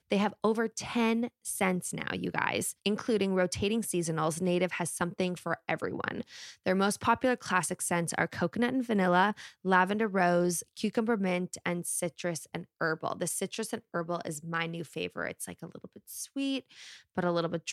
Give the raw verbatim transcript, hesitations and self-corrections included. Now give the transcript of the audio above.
They have over ten scents now, you guys, including rotating seasonals. Native has something for everyone. Their most popular classic scents are coconut and vanilla, lavender rose, cucumber mint, and citrus and herbal. The citrus and herbal is my new favorite. It's like a little bit sweet, but a little bit